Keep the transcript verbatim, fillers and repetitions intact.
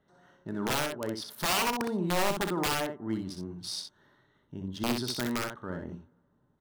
in the right ways, following you for the right reasons. In Jesus' name I pray.